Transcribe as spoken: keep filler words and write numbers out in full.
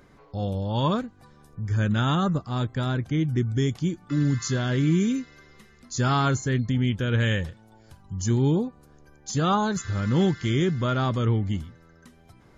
और घनाभ आकार के डिब्बे की ऊंचाई चार सेंटीमीटर है, जो चार घनों के बराबर होगी।